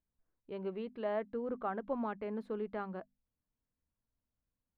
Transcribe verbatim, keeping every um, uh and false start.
எங்க வீட்ல டூருக்கு அனுப்ப மாட்டேன்னு சொல்லிட்டாங்க.